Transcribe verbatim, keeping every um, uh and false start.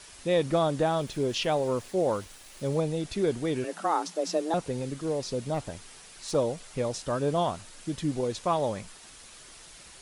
They had gone down to a shallower ford, and when they two had waded across, they said nothing, and the girl said nothing. So Hale started on, the two boys following.